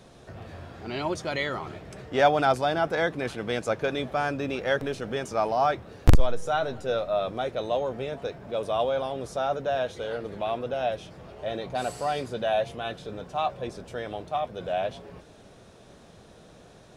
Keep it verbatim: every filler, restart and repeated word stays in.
And I know it's got air on it. Yeah, when I was laying out the air conditioner vents, I couldn't even find any air conditioner vents that I liked. So I decided to uh, make a lower vent that goes all the way along the side of the dash there, into the bottom of the dash. And it kind of frames the dash, matching the top piece of trim on top of the dash.